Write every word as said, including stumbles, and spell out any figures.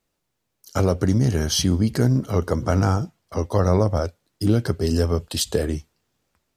A la primera s'hi ubiquen el campanar, el cor elevat i la capella baptisteri.